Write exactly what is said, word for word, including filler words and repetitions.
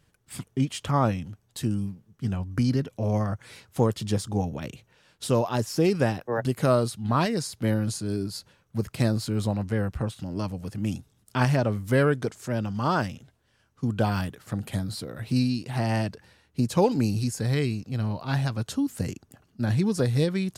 each time to, you know, beat it or for it to just go away. So I say that right. because my experiences with cancer is on a very personal level with me. I had a very good friend of mine who died from cancer. He had, he told me, he said, hey, you know, I have a toothache. Now, he was a heavy